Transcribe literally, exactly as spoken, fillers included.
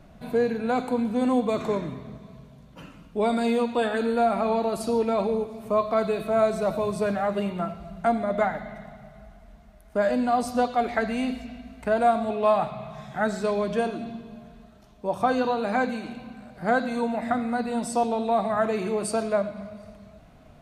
يغفر لكم ذنوبكم ومن يطع الله ورسوله فقد فاز فوزا عظيما. أما بعد، فإن أصدق الحديث كلام الله عز وجل، وخير الهدي هدي محمد صلى الله عليه وسلم،